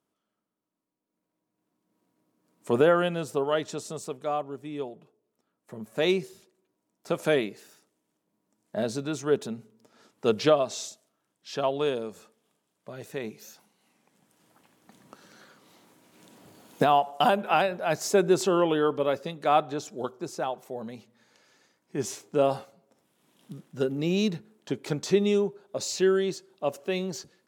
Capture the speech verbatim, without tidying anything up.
For therein is the righteousness of God revealed, from faith to faith. As it is written, the just shall live by faith. Now, I, I, I said this earlier, but I think God just worked this out for me. Is the, the need to continue a series of things